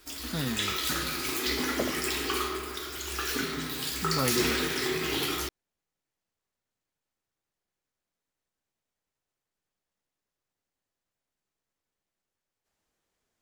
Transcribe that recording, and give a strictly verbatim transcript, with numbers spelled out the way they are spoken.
うん。まあいる。